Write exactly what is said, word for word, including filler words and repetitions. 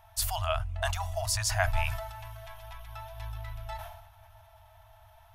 It's fuller, and your horse is happy.